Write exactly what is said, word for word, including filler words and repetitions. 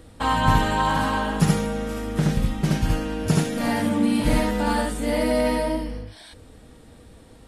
Quero me refazer.